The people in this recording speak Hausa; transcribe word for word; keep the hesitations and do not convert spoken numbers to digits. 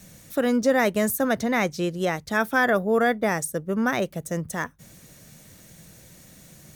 Sufurin jiragen sama ta Najeriya ta fara horar da sabbin ma'aikatanta.